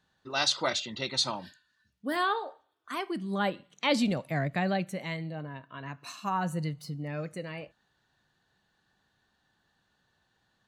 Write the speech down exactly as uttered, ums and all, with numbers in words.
Last question. Take us home. Well, I would like, as you know, Eric, I like to end on a on a positive note, and I